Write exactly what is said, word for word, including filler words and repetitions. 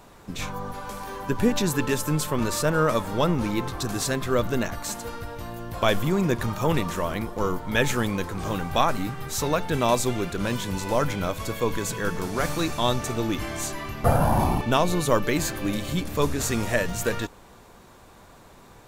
The pitch is the distance from the center of one lead to the center of the next. By viewing the component drawing or measuring the component body, select a nozzle with dimensions large enough to focus air directly onto the leads. Nozzles are basically heat-focusing heads that